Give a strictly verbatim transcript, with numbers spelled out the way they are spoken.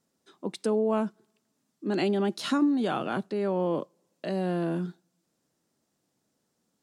Och då, men en grej man kan göra, det är att eh,